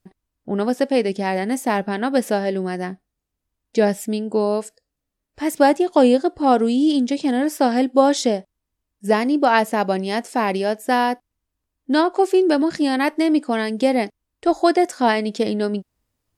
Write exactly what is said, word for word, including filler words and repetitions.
اونا واسه پیدا کردن سرپناه به ساحل اومدن. جاسمین گفت پس باید یه قایق پارویی اینجا کنار ساحل باشه. زنی با عصبانیت فریاد زد ناکوفین به ما خیانت نمی کنن گرن. تو خودت خائنی که اینو میگی.